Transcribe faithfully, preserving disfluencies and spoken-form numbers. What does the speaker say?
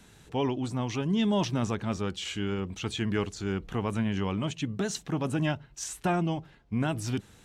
Pol uznał, że nie można zakazać przedsiębiorcy prowadzenia działalności bez wprowadzenia stanu nadzwyczajnego.